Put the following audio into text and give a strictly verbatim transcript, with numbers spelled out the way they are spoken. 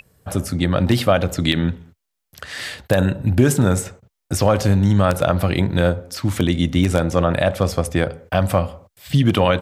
weiterzugeben, an dich weiterzugeben. Denn ein Business sollte niemals einfach irgendeine zufällige Idee sein, sondern etwas, was dir einfach viel bedeutet,